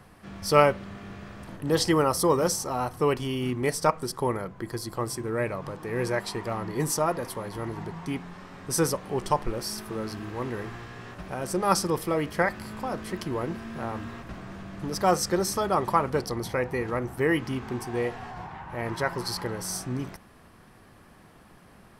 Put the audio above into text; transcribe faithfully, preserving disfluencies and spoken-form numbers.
So initially when I saw this, I thought he messed up this corner because you can't see the radar, but there is actually a guy on the inside, that's why he's running a bit deep. This is Autopolis, for those of you wondering. Uh, it's a nice little flowy track, quite a tricky one. Um, and this guy's going to slow down quite a bit on the straight there, run very deep into there, and Jackal's just going to sneak.